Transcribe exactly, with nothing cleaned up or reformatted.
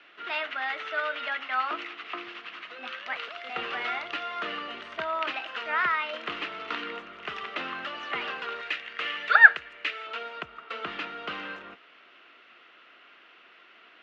flavor, so we don't know what flavor. Okay, so let's try. Let's try. Ah!